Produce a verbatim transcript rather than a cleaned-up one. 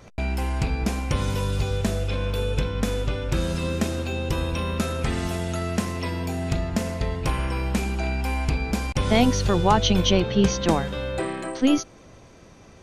Thanks for watching J P Store. Please